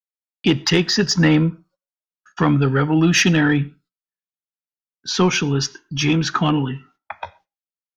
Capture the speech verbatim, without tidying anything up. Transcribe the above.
It takes its name from the revolutionary socialist James Connolly.